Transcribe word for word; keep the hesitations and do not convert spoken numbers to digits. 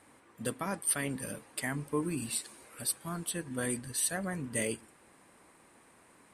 The Pathfinder Camporees are sponsored by the Seventh Day.